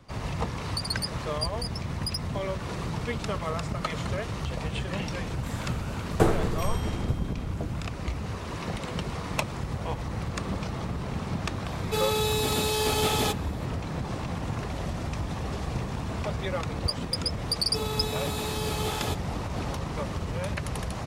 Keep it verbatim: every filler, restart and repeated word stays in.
To Polo, wyjdź na balans tam jeszcze. Czekaj, czy tutaj tego. O. To podbieramy troszkę. Dobrze.